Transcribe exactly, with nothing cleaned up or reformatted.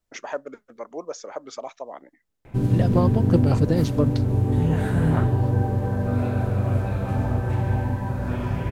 مش بحب ليفربول بس بحب صلاح طبعا يعني. لا ما ممكن ما اخدهاش برضه.